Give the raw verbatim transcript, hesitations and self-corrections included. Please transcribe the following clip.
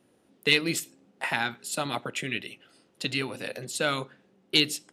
they at least have some opportunity to deal with it. And so it's